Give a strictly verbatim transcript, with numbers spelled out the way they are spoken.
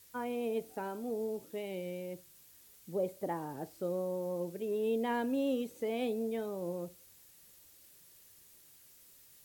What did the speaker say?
a esa mujer, vuestra sobrina, mi señor.